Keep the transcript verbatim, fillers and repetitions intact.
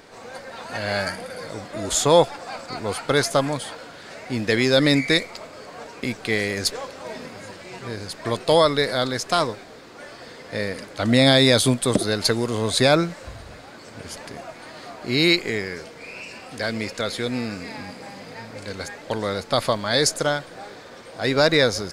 eh, usó los préstamos indebidamente y que es, explotó al, al Estado. Eh, también hay asuntos del Seguro Social este, y eh, de administración de la, por la estafa maestra. Hay varias